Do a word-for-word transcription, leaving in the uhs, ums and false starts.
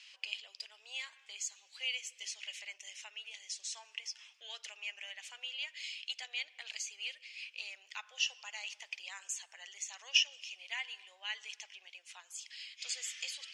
que es la autonomía de esas mujeres, de esos referentes de familias, de esos hombres u otro miembro de la familia, y también el recibir eh, apoyo para esta crianza, para el desarrollo en general y global de esta primera infancia. Entonces, esos